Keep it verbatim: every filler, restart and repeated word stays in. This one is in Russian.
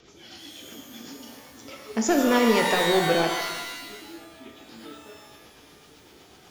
Осознание того, брат.